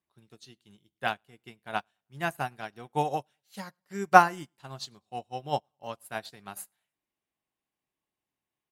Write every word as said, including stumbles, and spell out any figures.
国と地域に行った経験から、皆さんが旅行をひゃくばい楽しむ方法もお伝えしています。